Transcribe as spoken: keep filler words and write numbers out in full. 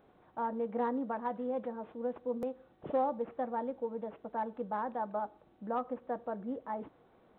निगरानी बढ़ा दी है, जहां सूरजपुर में सौ बिस्तर वाले कोविड अस्पताल के बाद अब ब्लॉक स्तर पर भी आई